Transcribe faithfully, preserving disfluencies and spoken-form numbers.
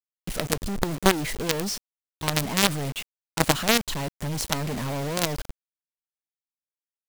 of the keeping brief is, on an average, of a higher type than is found in our world.